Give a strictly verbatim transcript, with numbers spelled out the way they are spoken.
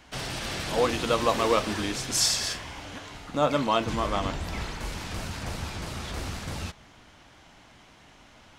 I want you to level up my weapon, please. No, never mind, I'm out of ammo.